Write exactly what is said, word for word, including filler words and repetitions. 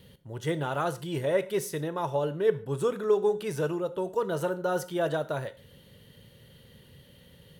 मुझे नाराज़गी है कि सिनेमा हॉल में बुज़ुर्ग लोगों की ज़रूरतों को नज़रअंदाज़ किया जाता है।